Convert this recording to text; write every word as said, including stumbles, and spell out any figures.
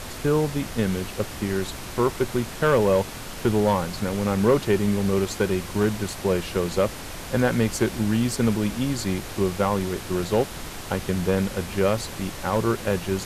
till the image appears perfectly parallel to the lines. Now when I'm rotating, you'll notice that a grid display shows up, and that makes it reasonably easy to evaluate the result. I can then adjust the outer edges